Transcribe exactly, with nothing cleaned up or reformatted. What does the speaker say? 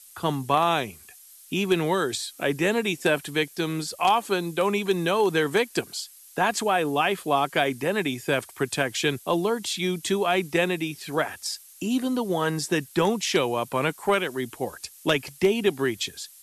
combined. Even worse, identity theft victims often don't even know they're victims. That's why LifeLock Identity Theft Protection alerts you to identity threats, even the ones that don't show up on a credit report, like data breaches,